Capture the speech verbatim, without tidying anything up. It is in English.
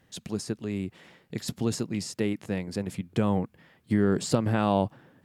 explicitly explicitly state things, and if you don't, you're somehow